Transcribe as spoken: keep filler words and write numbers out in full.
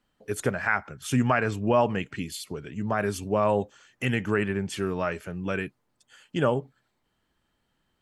it's going to happen. So you might as well make peace with it. You might as well integrate it into your life and let it, you know,